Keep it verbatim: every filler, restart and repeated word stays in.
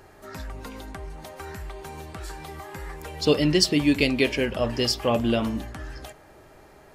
So in this way you can get rid of this problem